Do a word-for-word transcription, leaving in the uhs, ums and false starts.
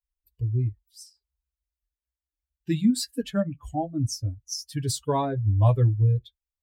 beliefs. The use of the term common sense to describe mother wit